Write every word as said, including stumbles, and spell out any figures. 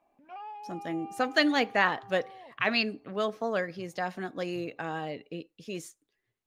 No. Something, something like that. But I mean, Will Fuller, he's definitely, uh, he, he's,